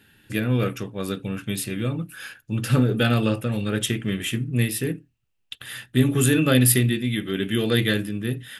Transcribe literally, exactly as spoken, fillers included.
Genel olarak çok fazla konuşmayı seviyor ama bunu tam ben Allah'tan onlara çekmemişim. Neyse. Benim kuzenim de aynı senin dediği gibi böyle bir olay geldiğinde